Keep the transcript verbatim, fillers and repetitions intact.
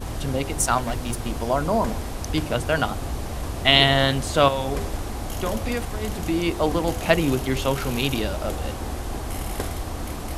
to make it sound like these people are normal, because they're not. And so don't be afraid to be a little petty with your social media of it.